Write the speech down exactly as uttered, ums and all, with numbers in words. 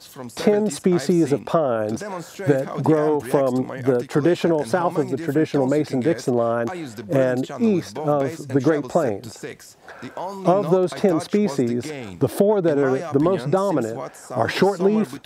ten species of pines that grow from the traditional, south of the traditional Mason-Dixon line and east of the Great Plains. Of those ten species, the four that are the most dominant are shortleaf,